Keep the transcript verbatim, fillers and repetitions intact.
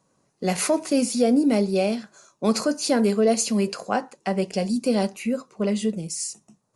La fantaisie animalière entretient des relations étroites avec la littérature pour la jeunesse.